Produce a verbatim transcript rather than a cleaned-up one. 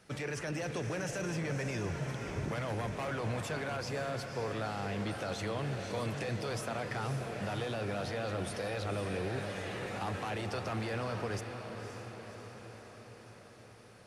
Gutiérrez, candidato, buenas tardes y bienvenido. Bueno, Juan Pablo, muchas gracias por la invitación, contento de estar acá, darle las gracias a ustedes, a la W, a Amparito también, hombre, por estar